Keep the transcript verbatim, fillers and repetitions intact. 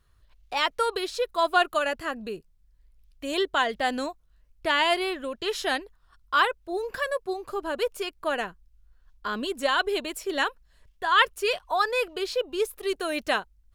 এত বেশি কভার করা থাকবে, তেল পালটানো, টায়ারের রোটেশন আর পুঙ্খানুপুঙ্খভাবে চেক করা; আমি যা ভেবেছিলাম তার চেয়ে অনেক বেশি বিস্তৃত এটা!